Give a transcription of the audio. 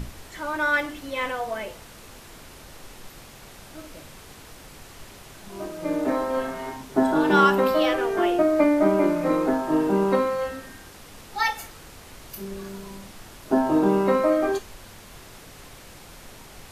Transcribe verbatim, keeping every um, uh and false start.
Turn on piano light. Okay. Turn off piano light. What?